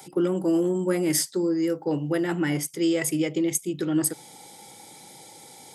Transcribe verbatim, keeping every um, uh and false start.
currículum con un buen estudio, con buenas maestrías y ya tienes título, no sé